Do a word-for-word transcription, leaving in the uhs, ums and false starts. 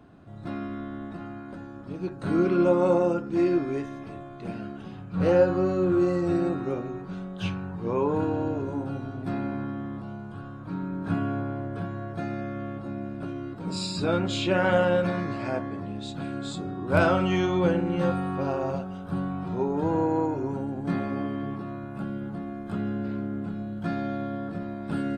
May the good Lord be with you down every road you roll. The sunshine and happiness surround you when you're far from home.